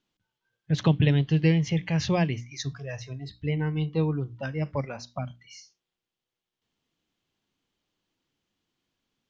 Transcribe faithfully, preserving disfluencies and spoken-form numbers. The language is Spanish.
Los complementos deben ser casuales y su creación es plenamente voluntaria por las partes.